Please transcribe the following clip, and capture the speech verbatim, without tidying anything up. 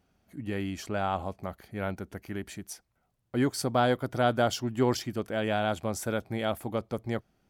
ügyei is leállhatnak, jelentette ki Lipsic. A jogszabályokat ráadásul gyorsított eljárásban szeretné elfogadtatni a